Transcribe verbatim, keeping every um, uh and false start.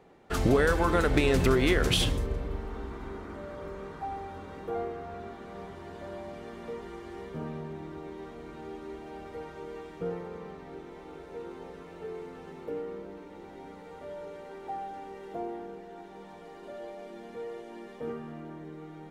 where we're going to be in three years.